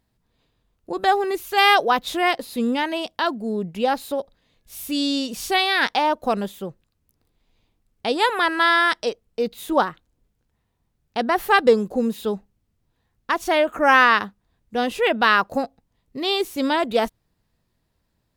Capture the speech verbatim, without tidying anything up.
Wobɛhunu sɛ wakyerɛ sunnwane agu dua so si hyɛn a ɛrekɔ no so. Ɛyɛ ma na etu a, ɛbɛfa benkum so. Akyɛre koraa, dɔnhwere baako ne sima aduasa